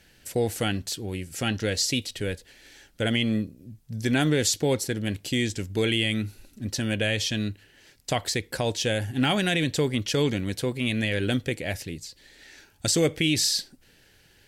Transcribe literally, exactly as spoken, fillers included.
forefront or front row seat to it. But I mean, the number of sports that have been accused of bullying, intimidation, toxic culture, and now we're not even talking children, we're talking in their Olympic athletes. I saw a piece